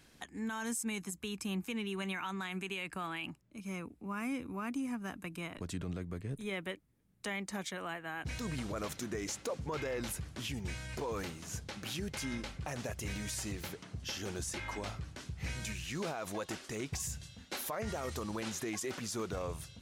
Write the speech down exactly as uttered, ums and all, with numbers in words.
Not as smooth as B T Infinity when you're online video calling. Okay, why why do you have that baguette? What, you don't like baguette? Yeah, but don't touch it like that. To be one of today's top models, you need poise, beauty, and that elusive je ne sais quoi. Do you have what it takes? Find out on Wednesday's episode of